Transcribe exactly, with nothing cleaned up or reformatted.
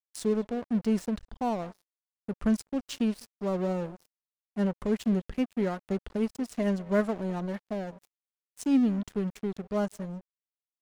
suitable and decent cause, the principal chiefs arose, and approaching the patriarch, they placed his hands reverently on their heads, seeming to entreat a blessing.